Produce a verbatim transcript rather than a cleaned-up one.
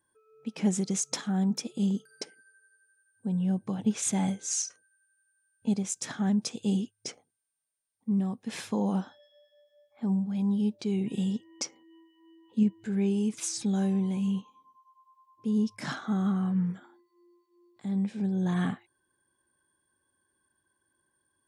because it is time to eat. When your body says it is time to eat, not before. And when you do eat, you breathe slowly, be calm and relax.